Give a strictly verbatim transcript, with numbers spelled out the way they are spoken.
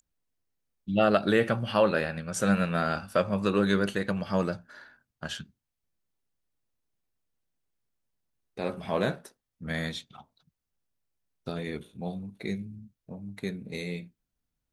لا لا، ليا كام محاولة يعني، مثلا انا فاهم هفضل اقول اجابات ليا كام محاولة عشان. ثلاث محاولات. ماشي. طيب ممكن ممكن ايه؟